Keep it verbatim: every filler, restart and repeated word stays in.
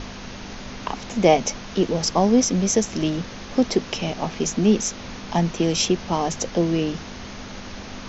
After that, it was always Missus Lee who took care of his needs until she passed away.